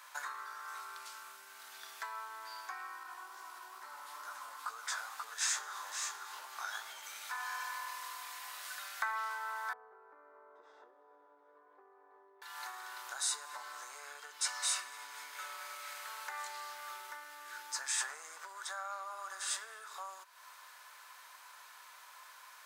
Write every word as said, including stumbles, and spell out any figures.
在睡不着的时候。